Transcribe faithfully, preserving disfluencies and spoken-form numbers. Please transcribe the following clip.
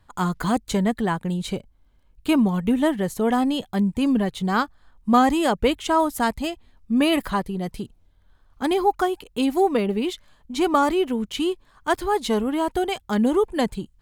આઘાતજનક લાગણી છે કે મોડ્યુલર રસોડાની અંતિમ રચના મારી અપેક્ષાઓ સાથે મેળ ખાતી નથી, અને હું કંઈક એવું મેળવીશ જે મારી રુચિ અથવા જરૂરિયાતોને અનુરૂપ નથી.